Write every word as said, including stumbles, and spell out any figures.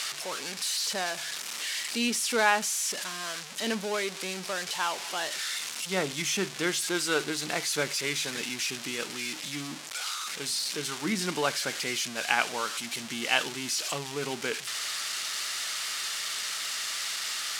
important to de-stress um, and avoid being burnt out, but yeah, you should. There's there's a there's an expectation that you should be at least you. There's there's a reasonable expectation that at work you can be at least a little bit